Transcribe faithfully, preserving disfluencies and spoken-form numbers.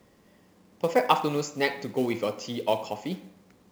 Perfect afternoon snack to go with your tea or coffee